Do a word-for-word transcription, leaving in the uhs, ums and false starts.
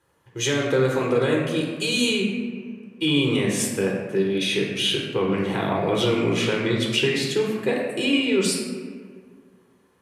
Wziąłem telefon do ręki i... I niestety mi się przypomniało, że muszę mieć przejściówkę i już...